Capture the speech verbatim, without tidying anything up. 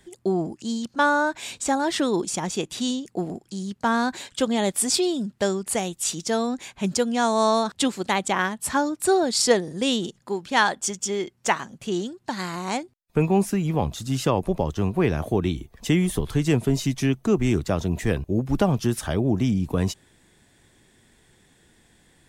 五一八，小老鼠小写 T 五一八，重要的资讯都在其中，很重要哦。祝福大家操作顺利，股票直直涨停板。本公司以往之绩效不保证未来获利，且与所推荐分析之个别有价证券无不当之财务利益关系。